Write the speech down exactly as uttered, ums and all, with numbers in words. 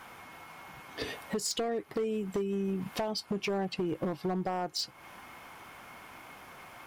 Historically, the vast majority of Lombards